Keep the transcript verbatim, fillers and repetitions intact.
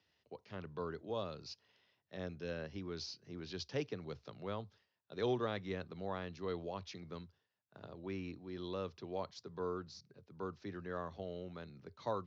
what kind of bird it was. And uh, he was he was just taken with them. Well, the older I get, the more I enjoy watching them. Uh, we we love to watch the birds at the bird feeder near our home, and the card